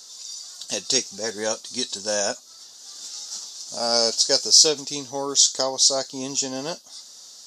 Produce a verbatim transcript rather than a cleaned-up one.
Had to take the battery out to get to that. Uh, it's got the seventeen horse Kawasaki engine in it.